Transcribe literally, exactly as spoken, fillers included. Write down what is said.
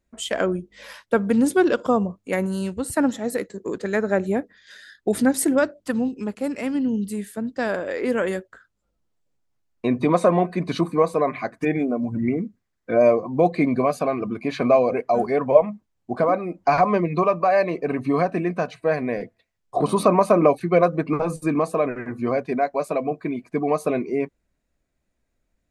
وحشة قوي. طب بالنسبة للإقامة، يعني بص أنا مش عايزة أوت- أوتيلات غالية، وفي نفس الوقت مم- مكان آمن ونضيف، فأنت إيه رأيك؟ انت مثلا ممكن تشوفي مثلا حاجتين مهمين: بوكينج مثلا الابلكيشن ده، او أو اير بام. وكمان اهم من دولت بقى يعني الريفيوهات اللي انت هتشوفها هناك. خصوصا مثلا لو في بنات بتنزل مثلا الريفيوهات هناك، مثلا ممكن يكتبوا مثلا ايه